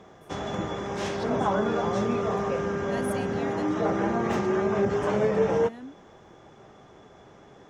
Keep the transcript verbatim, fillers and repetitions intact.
That same year, the Colorado Ranger awarded him.